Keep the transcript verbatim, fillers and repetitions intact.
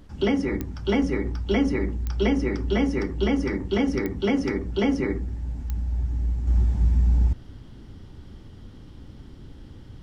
Lizard, lizard, lizard, lizard, lizard, lizard, lizard, lizard, lizard.